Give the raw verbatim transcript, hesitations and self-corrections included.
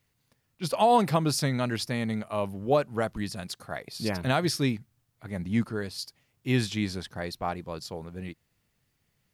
just all-encompassing understanding of what represents Christ. Yeah. And obviously, again, the Eucharist is Jesus Christ, body, blood, soul, and divinity.